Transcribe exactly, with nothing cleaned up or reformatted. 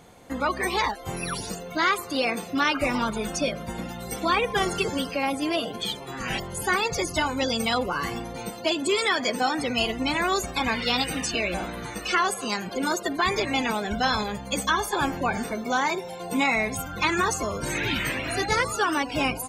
Broke her hip. Last year, my grandma did too. Why do bones get weaker as you age? Scientists don't really know why. They do know that bones are made of minerals and organic material. Calcium, the most abundant mineral in bone, is also important for blood, nerves, and muscles. So that's why my parents